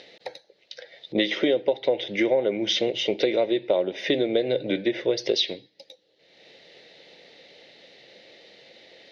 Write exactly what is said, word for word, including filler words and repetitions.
Les crues importantes durant la mousson sont aggravées par le phénomène de déforestation.